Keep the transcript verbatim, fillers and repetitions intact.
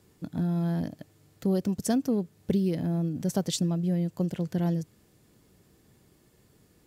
то этому пациенту при достаточном объеме контралатеральной